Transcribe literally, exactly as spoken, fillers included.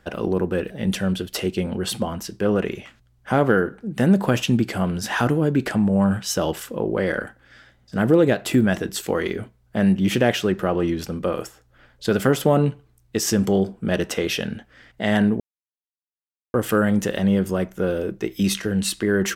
a little bit in terms of taking responsibility. However, then the question becomes, how do I become more self-aware? And I've really got two methods for you, and you should actually probably use them both. So the first one is simple meditation. And referring to any of like the, the Eastern spiritual